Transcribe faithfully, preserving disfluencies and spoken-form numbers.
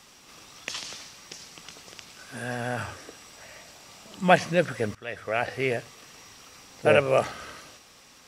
Uh, much significant place for us here. Yeah. Of, uh,